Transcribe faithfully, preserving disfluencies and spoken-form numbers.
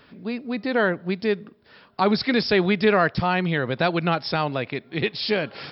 We we did our we did. I was going to say we did our time here, but that would not sound like it. It should.